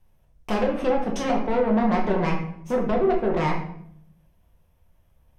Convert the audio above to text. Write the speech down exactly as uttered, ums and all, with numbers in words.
கடைசியா சுற்றுலா போவோமா மாட்டோமா ஒரு பதில சொல்ற.